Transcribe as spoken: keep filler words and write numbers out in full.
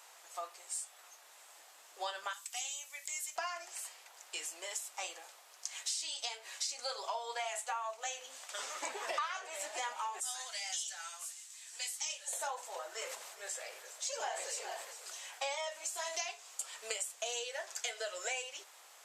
Focus. One of my favorite busybodies is Miss Ada. She and she little old ass dog lady. I visit them on old ass dog. Miss Ada. So for a living. Miss Ada. She loves it. Every Sunday, Miss Ada and little lady